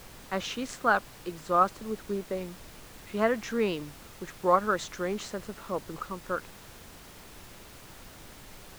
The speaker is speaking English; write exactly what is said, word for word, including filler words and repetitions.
As she slept, exhausted with weeping, she had a dream which brought her a strange sense of hope and comfort.